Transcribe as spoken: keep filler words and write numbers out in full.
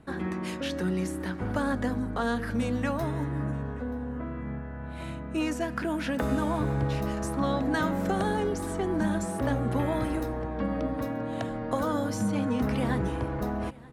Что листопадом охмелен и закружит ночь, словно в вальсе нас с тобою. Осень и грянет